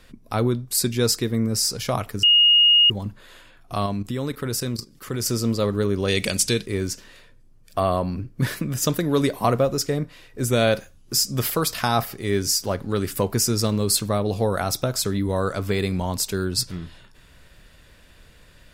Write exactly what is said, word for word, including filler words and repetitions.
I would suggest giving this a shot because it's a good one. Um, the only criticisms criticisms I would really lay against it is um, something really odd about this game is that the first half is like really focuses on those survival horror aspects, or you are evading monsters. Mm.